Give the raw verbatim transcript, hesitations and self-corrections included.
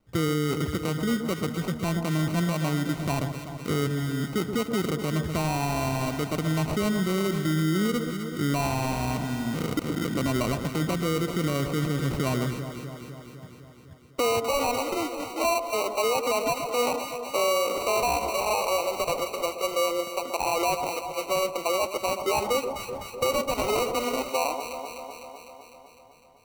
Eh, es triste porque se están comenzando a movilizar. Eh, ¿qué, ¿Qué ocurre con esta determinación de dividir la, bueno, la, la Facultad de Derecho y las Ciencias Sociales? Eh, bueno, en un principio eh, podría aclarar que eh, era la situación de San Pablo, de todos los compañeros que están estudiantes, pero como yo comunico